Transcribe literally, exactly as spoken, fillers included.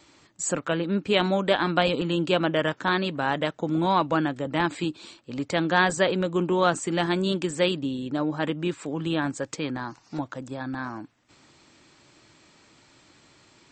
Serikali mpya ya muda ambayo iliingia madarakani baada ya kumng'oa bwana Gaddafi ilitangaza imegundua silaha nyingi zaidi na uharibifu ulianza tena mwaka jana.